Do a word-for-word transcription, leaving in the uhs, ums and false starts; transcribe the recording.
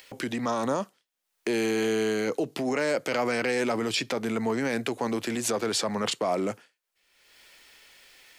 più di mana, eh, oppure per avere la velocità del movimento quando utilizzate le Summoner Spell.